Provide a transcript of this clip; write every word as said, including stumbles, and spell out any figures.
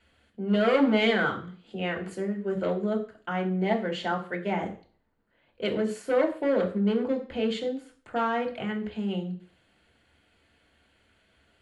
"No, ma'am," he answered, with a look I never shall forget. It was so full of mingled patience, pride, and pain.